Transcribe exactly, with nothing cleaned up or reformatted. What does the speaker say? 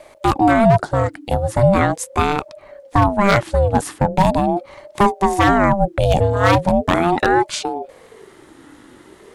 At nine o'clock, it was announced that, though raffling was forbidden, the bazaar would be enlivened by an auction.